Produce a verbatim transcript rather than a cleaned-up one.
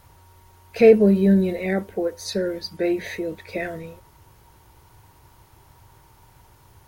Cable Union Airport serves Bayfield County.